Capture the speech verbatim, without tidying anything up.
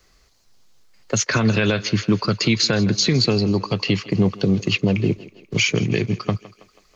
Das kann relativ lukrativ sein, beziehungsweise lukrativ genug, damit ich mein Leben schön leben kann.